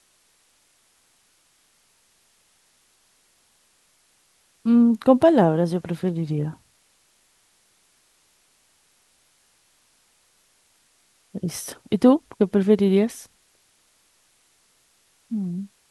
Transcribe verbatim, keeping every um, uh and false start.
Mm, con palabras yo preferiría. Listo. ¿Y tú? ¿Qué preferirías? Mm.